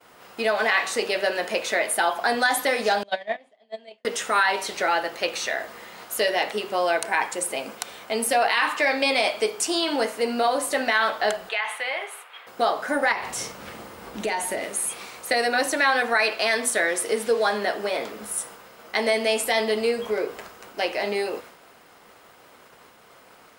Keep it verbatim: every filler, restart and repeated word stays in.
You don't want to actually give them the picture itself unless they're young learners, and then they could try to draw the picture so that people are practicing. And so after a minute, the team with the most amount of guesses, well, correct guesses, so the most amount of right answers is the one that wins. And then they send a new group, like a new